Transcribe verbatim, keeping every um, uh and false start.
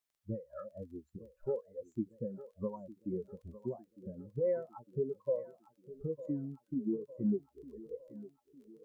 There, as is notorious, he spent the last years of his life, and there I came across persons who were familiar with him.